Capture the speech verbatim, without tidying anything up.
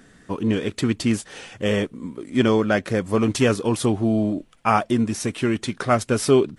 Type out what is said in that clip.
in your activities, uh, you know, like uh, volunteers also who are in the security cluster. So